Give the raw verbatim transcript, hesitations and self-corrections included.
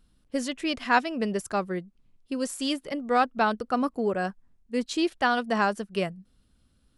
His retreat having been discovered, he was seized and brought bound to Kamakura, the chief town of the House of Gen.